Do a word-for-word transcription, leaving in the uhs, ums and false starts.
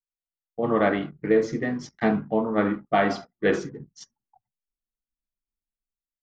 honorary presidents and honorary vice presidents.